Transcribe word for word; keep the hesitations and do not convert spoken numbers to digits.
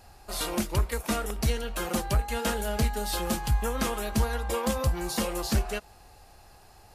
Porque Farru tiene el perro parqueado en la habitación. Yo no recuerdo, solo sé que